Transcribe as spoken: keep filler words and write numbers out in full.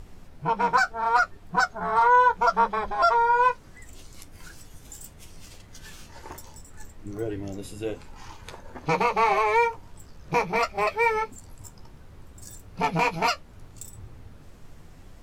You ready, man? This is it.